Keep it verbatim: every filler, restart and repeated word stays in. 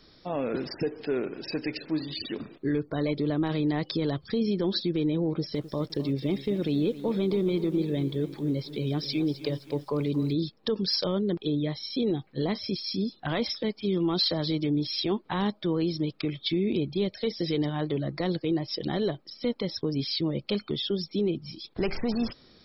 Cette, cette exposition. Le Palais de la Marina, qui est la présidence du Bénin, ouvre ses portes du vingt février au vingt-deux mai deux mille vingt-deux pour une expérience unique. Pour Colin Lee Thompson et Yacine Lassissi, respectivement chargés de mission Art, Tourisme et Culture et directrice générale de la Galerie nationale, cette exposition est quelque chose d'inédit. L'exposition